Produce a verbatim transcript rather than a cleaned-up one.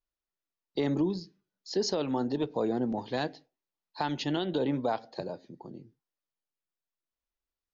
امروز سه سال مانده به پایان مهلت همچنان داریم وقت تلف میکنیم.